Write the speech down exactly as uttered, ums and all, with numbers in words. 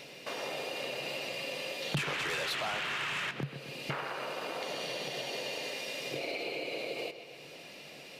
Short three, that's five.